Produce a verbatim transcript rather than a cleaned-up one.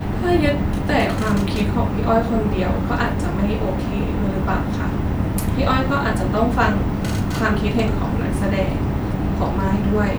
ถ้ายึดแต่ความคิดของพี่อ้อยคนเดียวก็อาจจะไม่โอเคหรือเปล่าคะพี่อ้อยก็อาจจะต้องฟังความคิดเห็นของนักแสดงของไม้ด้วย